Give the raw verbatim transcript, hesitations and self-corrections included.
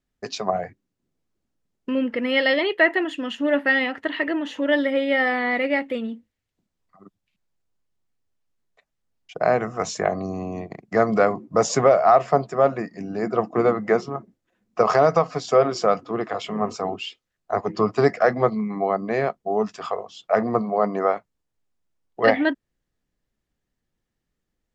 مبقتش معايا. ممكن هي الاغاني بتاعتها مش مشهوره فعلا، هي اكتر حاجه مشهوره اللي هي راجع تاني. مش عارف بس يعني جامدة أوي. بس بقى عارفة أنت بقى اللي, اللي يضرب كل ده بالجزمة. طب خلينا طب في السؤال اللي سألتهولك عشان ما نساهوش. أنا كنت قلت لك أجمد مغنية وقلت خلاص أجمد مغني بقى واحد. اجمد